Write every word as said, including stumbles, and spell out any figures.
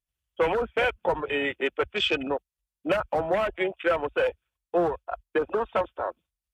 So we said come a, a petition no. Now on what you say, oh, there's no substance.